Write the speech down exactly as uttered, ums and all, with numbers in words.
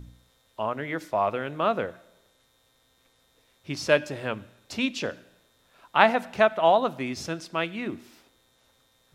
Honor your father and mother." He said to him, "Teacher, I have kept all of these since my youth."